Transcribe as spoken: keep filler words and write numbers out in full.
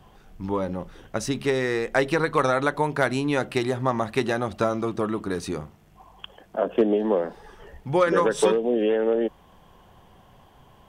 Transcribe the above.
Bueno, así que hay que recordarla con cariño a aquellas mamás que ya no están, doctor Lucrecio. Así mismo. Bueno, me recuerdo so muy bien, ¿no?